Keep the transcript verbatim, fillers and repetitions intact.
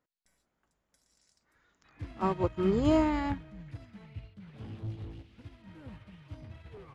А вот мне